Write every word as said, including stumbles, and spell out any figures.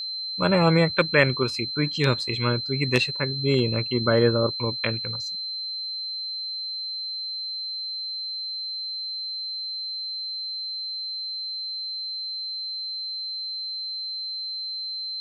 মানে আমি একটা প্ল্যান করছি, তুই কি ভাবছিস? মানে তুই কি দেশে থাকবি নাকি বাইরে যাওয়ার কোনো প্ল্যান ট্যান আছে?